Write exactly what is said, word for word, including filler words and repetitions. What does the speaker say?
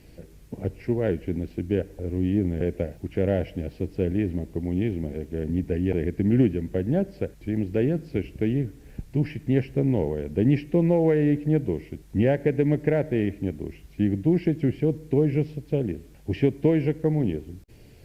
Адчуваючи на себе руины это вчерашнего социализма, коммунизма, не дает этим людям подняться, им здаецца, что их душит нечто новое. Да ничто новое их не душит. Ніякая демократия их не душит. Их душит все той же социализм, все той же коммунизм.